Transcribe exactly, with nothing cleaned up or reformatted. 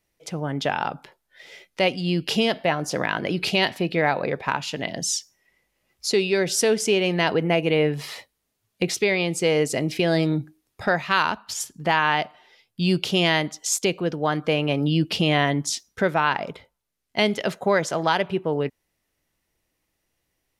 to one job, that you can't bounce around, that you can't figure out what your passion is. So you're associating that with negative experiences and feeling perhaps that you can't stick with one thing and you can't provide. And of course, a lot of people would